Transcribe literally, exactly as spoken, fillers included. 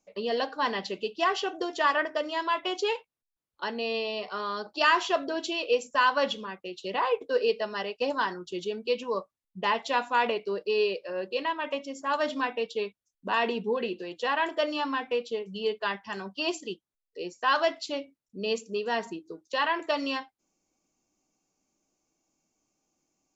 અહીંયા લખવાના છે કે કયા શબ્દો ચારણ કન્યા માટે છે અને કયા શબ્દો છે એ સાવજ માટે છે, રાઈટ? તો એ તમારે કહેવાનું છે. જેમ કે જુઓ, ડાચા ફાડે તો એ કેના માટે છે? સાવજ માટે છે. બાળી ભોળી તો એ ચારણ કન્યા માટે છે. ગીર કાંઠાનો કેસરી તો એ સાવજ છે. નેસ નિવાસી તો ચારણ કન્યા.